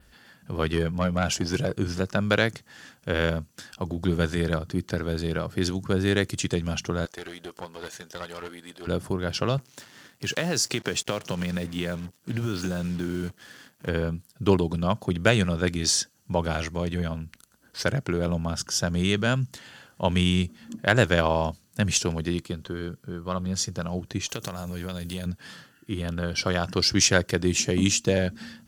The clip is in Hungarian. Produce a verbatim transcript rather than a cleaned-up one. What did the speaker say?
vagy majd más üzletemberek, a Google vezére, a Twitter vezére, a Facebook vezére, kicsit egymástól eltérő időpontban, de szinte nagyon rövid időleforgás alatt. És ehhez képest tartom én egy ilyen üdvözlendő dolognak, hogy bejön az egész bagázsba egy olyan szereplő Elon Musk személyében, ami eleve a, nem is tudom, hogy egyébként ő, ő valamilyen szinten autista, talán, hogy van egy ilyen, ilyen sajátos viselkedése is, de